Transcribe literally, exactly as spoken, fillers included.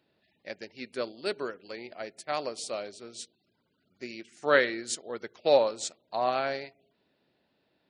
And then he deliberately italicizes the phrase or the clause, I